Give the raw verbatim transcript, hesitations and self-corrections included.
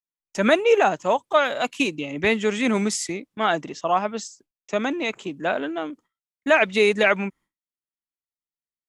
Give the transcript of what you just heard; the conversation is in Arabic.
تمني لا، توقع أكيد يعني بين جورجينيو وميسي ما أدري صراحة، بس تمني أكيد لا، لأنه لاعب جيد لاعب مم...